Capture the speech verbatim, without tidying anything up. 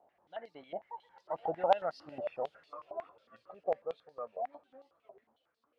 Mal éveillé, entre deux rêves insignifiants, il prit en place son amant.